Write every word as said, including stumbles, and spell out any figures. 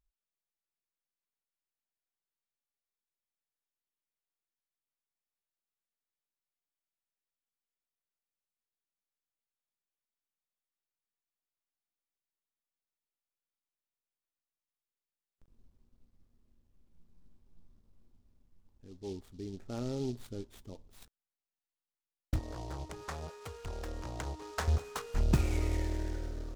The ball's been found, so it stops.